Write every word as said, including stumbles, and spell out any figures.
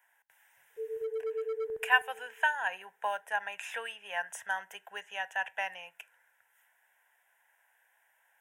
Cafodd y ddau wybod am ei llwyddiant mewn digwyddiad arbennig.